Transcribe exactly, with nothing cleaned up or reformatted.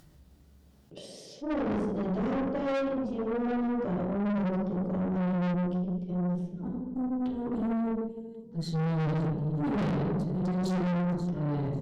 そうですね、大体自分だったら音楽とか何を聴いてますか？本当に私は全然違うかしらないです